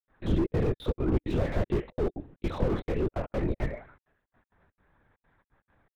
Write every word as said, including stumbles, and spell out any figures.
Son Luis Lagallejo y Jorge Larrañaga.